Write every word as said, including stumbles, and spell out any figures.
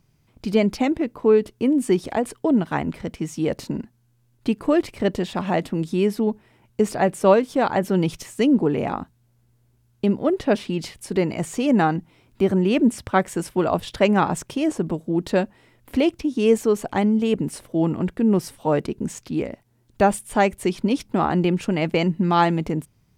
die den Tempelkult in sich als unrein kritisierten. Die kultkritische Haltung Jesu ist als solche also nicht singulär. Im Unterschied zu den Essenern, deren Lebenspraxis wohl auf strenger Askese beruhte, pflegte Jesus einen lebensfrohen und genussfreudigen Stil. Das zeigt sich nicht nur an dem schon erwähnten Mahl mit den